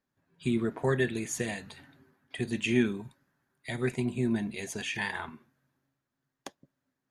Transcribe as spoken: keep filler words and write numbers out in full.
He reportedly said, "To the Jew, everything human is a sham".